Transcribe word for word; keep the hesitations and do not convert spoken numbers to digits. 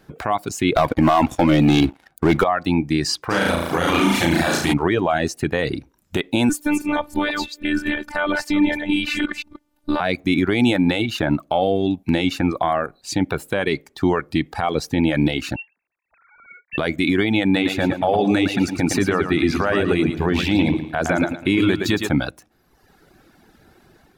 The prophecy of Imam Khomeini regarding the spread of revolution has been realized today. The instance of which is the Palestinian issue. Like the Iranian nation, all nations are sympathetic toward the Palestinian nation. Like the Iranian nation, all nations consider the Israeli regime as an illegitimate